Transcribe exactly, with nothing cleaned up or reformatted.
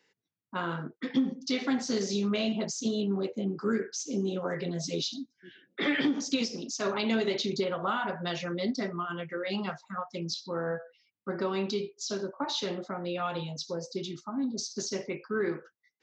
um, differences you may have seen within groups in the organization. Excuse me. So I know that you did a lot of measurement and monitoring of how things were, were going to. So the question from the audience was, did you find a specific group